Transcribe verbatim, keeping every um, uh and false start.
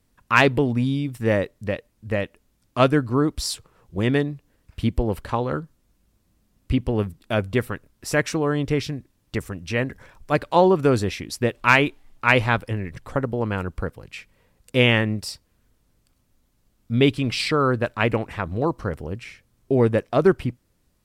I believe that that that other groups, women, people of color, people of, of different sexual orientation, different gender, like all of those issues, that I I have an incredible amount of privilege, and making sure that I don't have more privilege or that other people